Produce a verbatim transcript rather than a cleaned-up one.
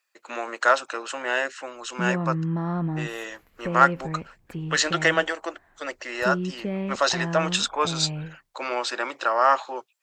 Y como en mi caso, que uso mi iPhone, uso mi Your iPad, mama's eh, mi MacBook, favorite pues siento que hay D J, mayor con- conectividad y me facilita muchas cosas, D J A. como sería mi trabajo,